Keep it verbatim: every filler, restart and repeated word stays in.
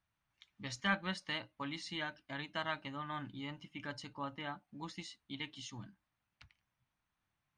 Besteak beste, poliziak herritarrak edonon identifikatzeko atea guztiz ireki zuen.